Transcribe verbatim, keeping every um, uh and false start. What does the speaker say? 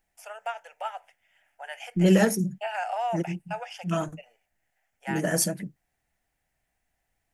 اسرار بعض البعض. وانا الحته دي للأسف. بحسها اه بحسها وحشه اه جدا يعني. للأسف.